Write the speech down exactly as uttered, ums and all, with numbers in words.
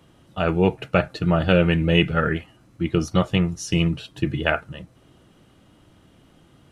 I walked back to my home in Maybury, because nothing seemed to be happening.